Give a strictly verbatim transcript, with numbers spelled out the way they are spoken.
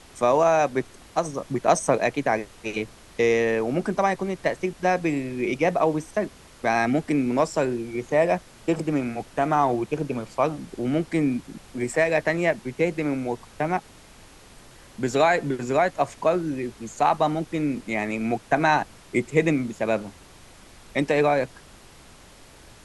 فهو بتأثر بيتأثر أكيد عليه. إيه، وممكن طبعا يكون التأثير ده بالإيجاب أو بالسلب. يعني ممكن نوصل رسالة تخدم المجتمع وتخدم الفرد، وممكن رسالة تانية بتهدم المجتمع بزراعة بزراعة أفكار صعبة، ممكن يعني المجتمع يتهدم بسببها. أنت إيه رأيك؟